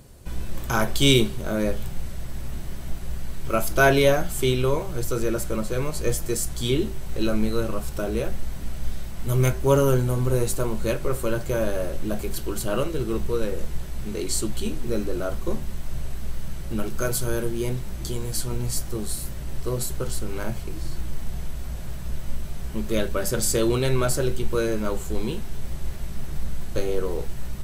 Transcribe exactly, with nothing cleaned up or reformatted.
Aquí, a ver, Raftalia, Filo, estas ya las conocemos. Este es Kill, el amigo de Raftalia. No me acuerdo el nombre de esta mujer, pero fue la que, la que expulsaron del grupo de, de Izuki, del del arco. No alcanzo a ver bien quiénes son estos dos personajes. Aunque al parecer se unen más al equipo de Naofumi, pero